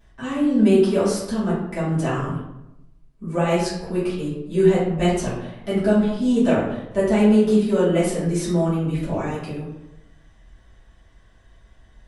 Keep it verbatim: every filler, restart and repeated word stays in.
I'll make your stomach come down. Rise quickly, you had better, and come hither, that I may give you a lesson this morning before I go.